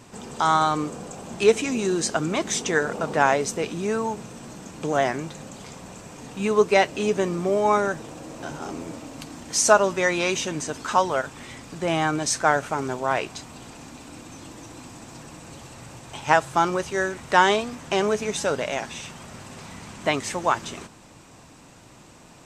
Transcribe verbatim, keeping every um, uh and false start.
Um, if you use a mixture of dyes that you blend, you will get even more um, subtle variations of color than the scarf on the right. Have fun with your dyeing and with your soda ash. Thanks for watching.